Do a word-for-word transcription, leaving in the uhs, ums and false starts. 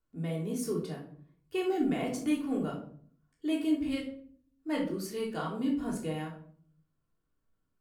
میں نے سوچا کہ میں میچ دیکھوں گا لیکن پھر میں دوسرے کام میں پھنس گیا۔